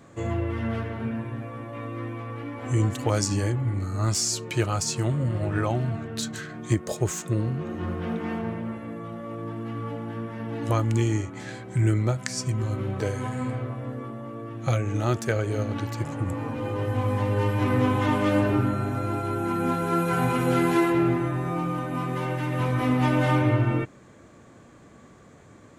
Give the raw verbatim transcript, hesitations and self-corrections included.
Une troisième inspiration lente et profonde pour amener le maximum d'air à l'intérieur de tes poumons.